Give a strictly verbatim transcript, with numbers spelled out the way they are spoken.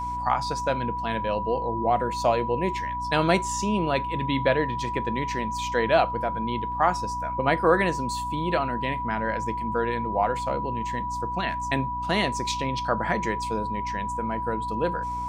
process them into plant available or water soluble nutrients. Now, it might seem like it'd be better to just get the nutrients straight up without the need to process them, but microorganisms feed on organic matter as they convert it into water soluble nutrients for plants, and plants exchange carbohydrates for those nutrients that microbes deliver.